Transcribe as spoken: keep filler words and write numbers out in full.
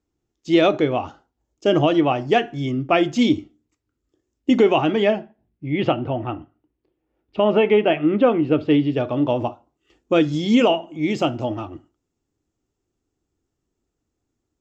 只有一句話，真可以話一言蔽之。呢句話係乜嘢？與神同行。創世記第五章二十四節就咁講法，話以諾與神同行。